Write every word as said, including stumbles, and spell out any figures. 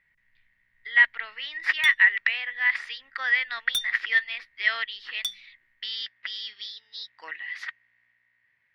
La provincia alberga cinco denominaciones de origen vitivinícolas.